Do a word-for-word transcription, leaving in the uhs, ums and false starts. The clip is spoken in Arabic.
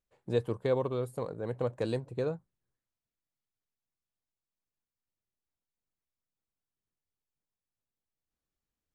زي تركيا برضو، لسه زي ما انت ما اتكلمت كده.